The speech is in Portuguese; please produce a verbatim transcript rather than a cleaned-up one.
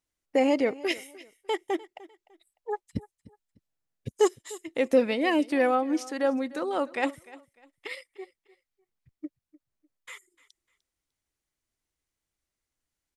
Sério? Eu também acho, é uma mistura muito louca.